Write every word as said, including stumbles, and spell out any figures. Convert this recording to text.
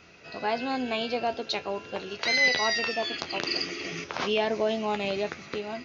तो गाइस मैं नई जगह तो चेकआउट कर ली, चलो एक और जगह जाके चेकआउट कर लेते हैं। We are going on area fifty one.